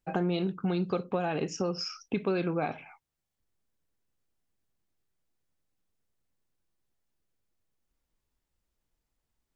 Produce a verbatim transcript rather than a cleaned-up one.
también como incorporar esos tipos de lugar.